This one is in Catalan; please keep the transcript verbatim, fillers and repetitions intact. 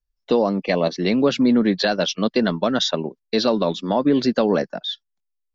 sector en què les llengües minoritzades no tenen bona salut és el dels mòbils i tauletes.